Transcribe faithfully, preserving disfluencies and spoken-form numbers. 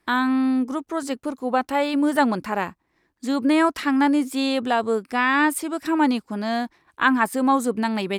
आं ग्रुप प्रजेक्टफोरखौबाथाय मोजां मोनथारा। जोबनायाव थांनानै जेब्लाबो गासैबो खामानिखौनो आंहासो मावजोबनांनाय